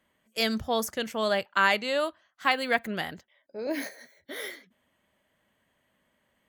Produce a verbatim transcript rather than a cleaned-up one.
impulse control like I do, highly recommend. Ooh.